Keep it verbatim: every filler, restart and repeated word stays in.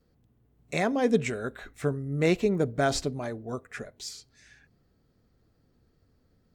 am I the jerk for making the best of my work trips?